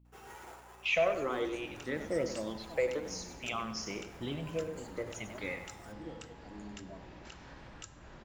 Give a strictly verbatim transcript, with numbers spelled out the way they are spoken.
Sean Riley therefore assaults Peyton's fiancee, leaving him in intensive care.